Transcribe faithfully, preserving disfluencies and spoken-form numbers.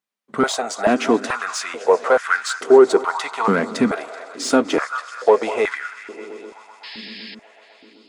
A person's natural tendency or preference towards a particular activity, subject, or behavior.